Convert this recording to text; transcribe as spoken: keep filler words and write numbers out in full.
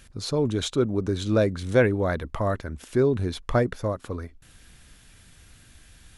The soldier stood with his legs very wide apart and filled his pipe thoughtfully.